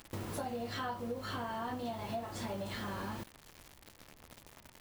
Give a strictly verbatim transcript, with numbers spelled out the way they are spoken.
สวัสดีค่ะคุณลูกค้ามีอะไรให้รับใช้ไหมคะ